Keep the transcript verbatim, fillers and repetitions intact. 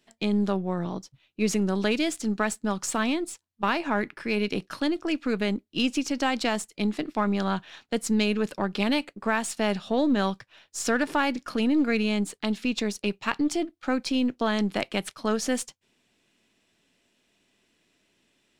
in the world. Using the latest in breast milk science, ByHeart created a clinically proven, easy-to-digest infant formula that's made with organic, grass-fed whole milk, certified clean ingredients, and features a patented protein blend that gets closest